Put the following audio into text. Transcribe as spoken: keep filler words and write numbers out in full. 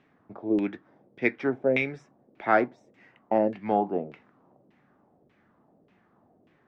include picture frames, pipes, and molding.